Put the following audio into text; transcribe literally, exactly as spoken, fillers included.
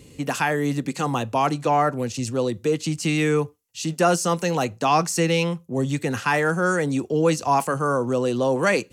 to hire you to become my bodyguard when she's really bitchy to you. She does something like dog sitting where you can hire her and you always offer her a really low rate.